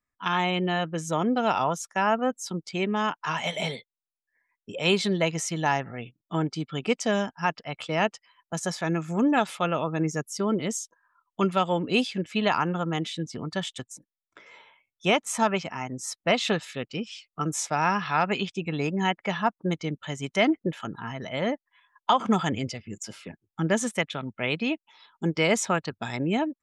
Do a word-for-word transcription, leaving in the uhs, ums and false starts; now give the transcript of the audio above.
eine besondere Ausgabe zum Thema A L L, die Asian Legacy Library. Und die Brigitte hat erklärt, was das für eine wundervolle Organisation ist und warum ich und viele andere Menschen sie unterstützen. Jetzt habe ich ein Special für dich. Und zwar habe ich die Gelegenheit gehabt, mit dem Präsidenten von A L L auch noch ein Interview zu führen. Und das ist der John Brady. Und der ist heute bei mir.